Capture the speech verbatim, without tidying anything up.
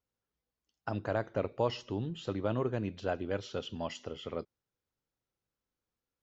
Amb caràcter pòstum se li van organitzar diverses mostres retrospectives.